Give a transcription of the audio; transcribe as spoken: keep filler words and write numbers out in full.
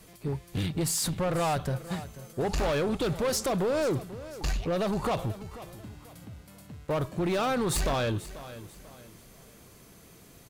E super rata. Opa, ia uite-l pe ăsta, bă! L-a dat cu capul. Parcurianu style.